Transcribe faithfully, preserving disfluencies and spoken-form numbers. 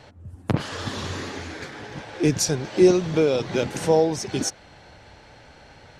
It's an ill bird that fouls its